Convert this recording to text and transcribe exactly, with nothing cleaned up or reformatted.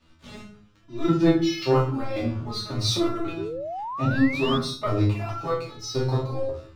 Ludwig Trotmé was conservative and influenced by the Catholic encyclical